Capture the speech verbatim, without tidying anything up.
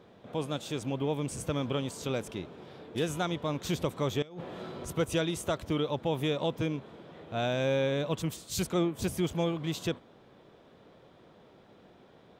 Poznać się z modułowym systemem broni strzeleckiej. Jest z nami pan Krzysztof Kozieł, specjalista, który opowie o tym, e, o czym wszystko, wszyscy już mogliście